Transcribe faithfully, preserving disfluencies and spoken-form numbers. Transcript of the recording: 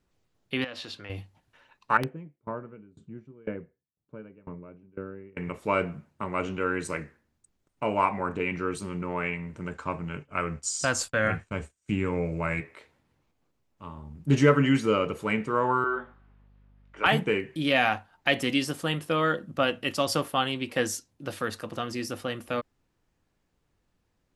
Maybe that's just me. I think part of it is usually I play that game on Legendary, and the Flood on Legendary is like a lot more dangerous and annoying than the Covenant. I would. That's I, fair. I feel like. Um, did you ever use the the flamethrower? 'Cause I think I they. yeah, I did use the flamethrower, but it's also funny because the first couple times I used the flamethrower,